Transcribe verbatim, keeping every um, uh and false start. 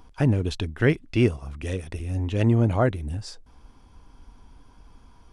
I noticed a great deal of gaiety and genuine heartiness.